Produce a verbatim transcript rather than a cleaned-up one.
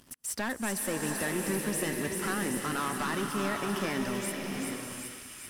Start by saving thirty-three percent with time on all body care and candles.